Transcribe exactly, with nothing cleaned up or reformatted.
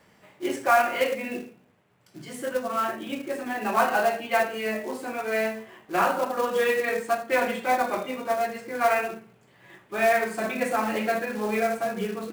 इस कारण एक दिन जिस समय वहाँ ईद के समय नमाज अदा की जाती है, उस समय वह लाल कपड़ों जो एक सत्य और निष्ठा का प्रतीक होता था, जिसके कारण वह सभी के सामने एकत्रित हो गया, सब भीड़ को